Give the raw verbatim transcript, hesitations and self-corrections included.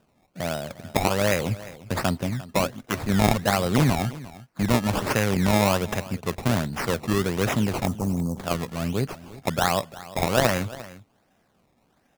uh, ballet or something, but if you're not a ballerina, you don't necessarily know all the technical terms. So if you were to listen to something in your target language about ballet,